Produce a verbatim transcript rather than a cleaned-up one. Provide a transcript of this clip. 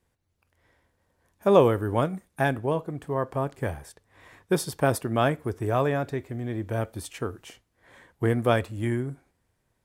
Hello, everyone, and welcome to our podcast. This is Pastor Mike with the Aliante Community Baptist Church. We invite you